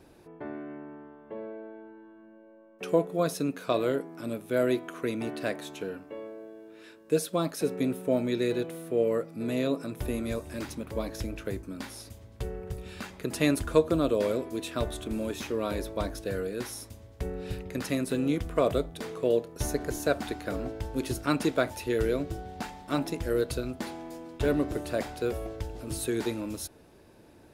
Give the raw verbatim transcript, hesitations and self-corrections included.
Turquoise in colour and a very creamy texture. This wax has been formulated for male and female intimate waxing treatments. Contains coconut oil, which helps to moisturise waxed areas. Contains a new product called Cicacepticum, which is antibacterial, anti-irritant, dermoprotective and soothing on the skin.